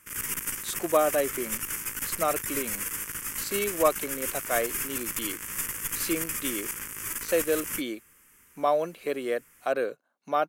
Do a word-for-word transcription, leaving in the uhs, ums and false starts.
scuba diving, स्नार्कलिं, C वाकिंनि थाखाय नील दिप, sink दिप, सैडल पीक, माउन्ट हेरियट आरो माड